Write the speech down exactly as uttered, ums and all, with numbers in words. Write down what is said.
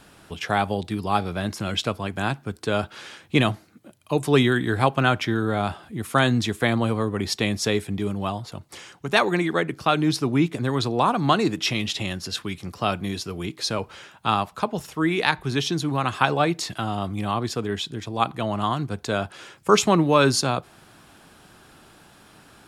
We'll travel, do live events and other stuff like that. But, uh, you know, hopefully you're you're helping out your uh, your friends, your family. Hope everybody's staying safe and doing well. So with that, we're going to get right to Cloud News of the Week. And there was a lot of money that changed hands this week in Cloud News of the Week. So uh, a couple, three acquisitions we want to highlight. Um, you know, obviously there's there's a lot going on. But uh, first one was... Uh,